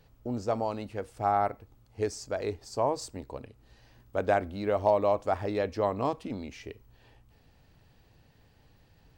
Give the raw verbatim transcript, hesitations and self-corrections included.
اون زمانی که فرد حس و احساس میکنه و درگیر حالات و هیجاناتی میشه